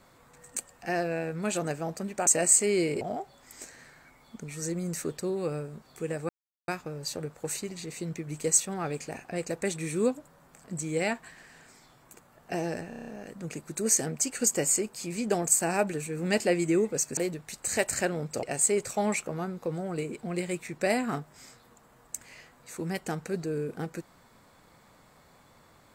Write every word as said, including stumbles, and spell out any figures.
Euh, moi, j'en avais entendu parler. C'est assez grand. Donc, je vous ai mis une photo. Euh, vous pouvez la voir euh, sur le profil. J'ai fait une publication avec la, avec la pêche du jour d'hier. Euh, donc, les couteaux, c'est un petit crustacé qui vit dans le sable. Je vais vous mettre la vidéo parce que ça est depuis très très longtemps. C'est assez étrange quand même comment on les, on les récupère. Il faut mettre un peu de... Un peu